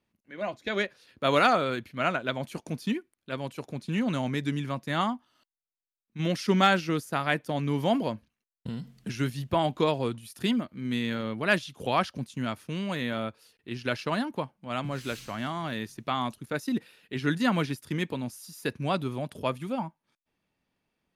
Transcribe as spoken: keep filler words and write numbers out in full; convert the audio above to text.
Mais voilà, en tout cas, ouais. Bah voilà, euh, et puis voilà, la- l'aventure continue. L'aventure continue. On est en mai deux mille vingt et un. Mon chômage euh, s'arrête en novembre. Mhm. Je vis pas encore euh, du stream, mais euh, voilà, j'y crois, je continue à fond et, euh, et je lâche rien, quoi. Voilà, moi, je lâche rien et c'est pas un truc facile. Et je le dis, hein, moi, j'ai streamé pendant six sept mois devant trois viewers, hein.